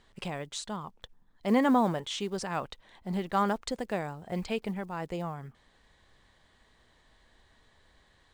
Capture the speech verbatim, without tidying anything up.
The carriage stopped, and in a moment she was out, and had gone up to the girl and taken her by the arm.